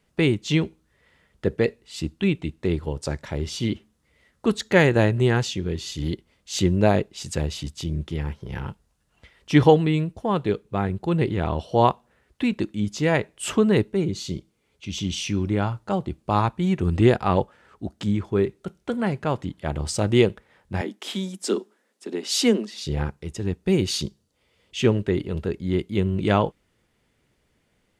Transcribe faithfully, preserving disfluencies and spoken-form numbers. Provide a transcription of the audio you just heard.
八章，特别是对伫第五节开始，佫一届来领受的时，心内实在是真惊吓。一方面看到万军的耶和华对着伊遮的蠢的百姓，就是受了到伫巴比伦了后，有机会佫转来到伫耶路撒冷来起造这个圣城的这个百姓。上帝用到伊的荣耀，